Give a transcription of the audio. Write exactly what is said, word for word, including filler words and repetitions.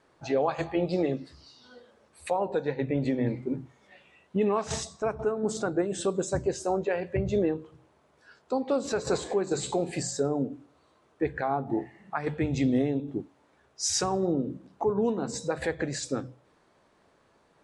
é o arrependimento. Falta de arrependimento, né? E nós tratamos também sobre essa questão de arrependimento. Então todas essas coisas, confissão, pecado, arrependimento, são colunas da fé cristã.